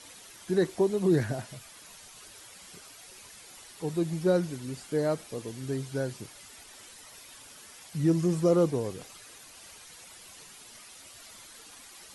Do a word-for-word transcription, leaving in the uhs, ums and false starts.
Direkt konu bu ya. O da güzeldir. Listeye at bak, onu da izlersin. Yıldızlara doğru.